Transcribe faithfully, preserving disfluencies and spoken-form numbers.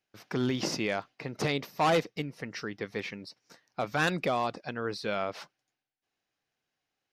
of Galicia contained five infantry divisions, a vanguard and a reserve.